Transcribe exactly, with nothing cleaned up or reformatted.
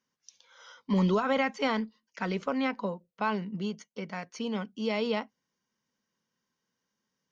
Mundu aberatsean, Kaliforniako Palm Beach eta Chinon ia-ia ere sartzen dira.